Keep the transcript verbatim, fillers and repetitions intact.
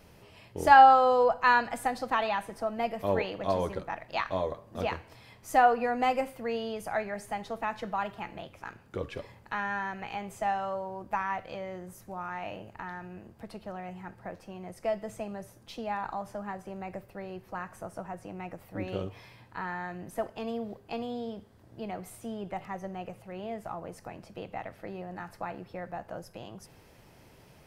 Oh. So um, essential fatty acids, so omega three, oh, which oh, is okay. even better. Yeah. Oh, right. Okay. Yeah. So your omega threes are your essential fats. Your body can't make them. Gotcha. Um, and so that is why um, particularly hemp protein is good. The same as chia also has the omega three. Flax also has the omega three. Okay. Um, so any any you know seed that has omega three is always going to be better for you, and that's why you hear about those beings.